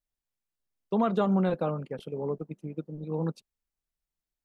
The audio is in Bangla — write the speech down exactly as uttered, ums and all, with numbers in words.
তোমার জন্মনের কারণ কি আসলে বলো তো? পৃথিবীতে তুমি কি কখনো